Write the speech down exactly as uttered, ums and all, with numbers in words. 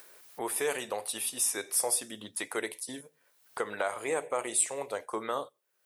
Ofer identifie cette sensibilité collective comme la réapparition d'un commun